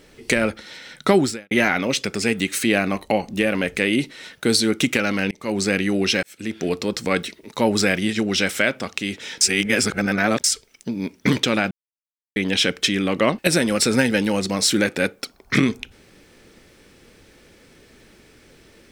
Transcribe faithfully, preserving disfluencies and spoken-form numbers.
Kauser János, tehát az egyik fiának a gyermekei közül ki kell emelni Kauser József Lipótot, vagy Kauser Józsefet, aki cég ezekben áll a család fényesebb csillaga. ezernyolcszáznegyvennyolcban született